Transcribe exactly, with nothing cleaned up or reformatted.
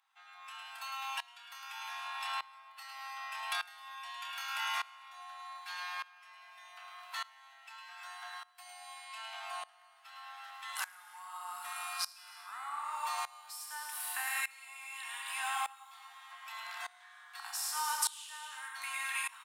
I saw its shattered beauty.